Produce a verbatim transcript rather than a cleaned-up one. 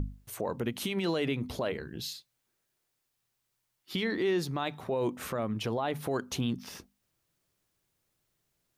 before, but accumulating players. Here is my quote from July fourteenth,